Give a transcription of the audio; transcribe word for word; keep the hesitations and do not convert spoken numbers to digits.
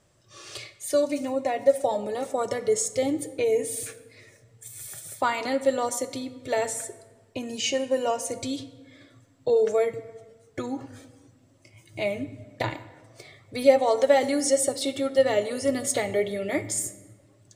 So we know that the formula for the distance is final velocity plus initial velocity over two and time. We have all the values, just substitute the values in a standard units.